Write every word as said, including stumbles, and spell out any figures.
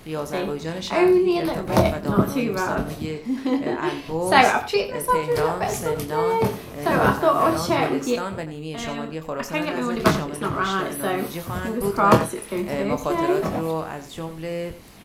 the Azerbaijan only a little bit, not too bad. So I've treated myself to a little bit of something. So I thought I would share it with you. Um, I can't get my money back if it's not right, so fingers crossed it's going to.